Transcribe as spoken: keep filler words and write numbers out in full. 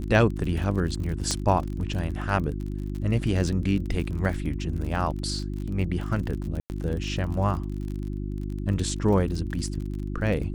doubt that he hovers near the spot which I inhabit, and if he has indeed taken refuge in the Alps, he may be hunted like the chamois, and destroyed as a beast of prey.